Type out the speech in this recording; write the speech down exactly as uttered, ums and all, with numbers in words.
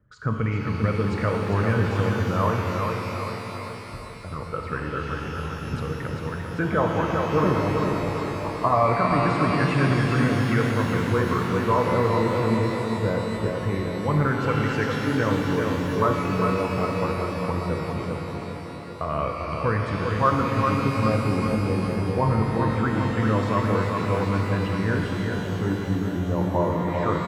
company from Redlands, California, in Silicon Valley. I don't know if that's right either, but in Southern California. It's in California. Uh, the company this week issued a free U S Department of Labor with all allegations that it paid one hundred seventy-six female employees less than the full-time part-time twenty-seven twenty-seven. Uh, according to the department, the systematically eliminated one hundred forty-three female software development engineers, thirty-three female quality assurance.